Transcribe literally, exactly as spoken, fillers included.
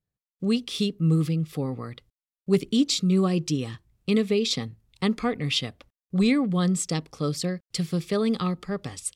We keep moving forward. With each new idea, innovation, and partnership, we're one step closer to fulfilling our purpose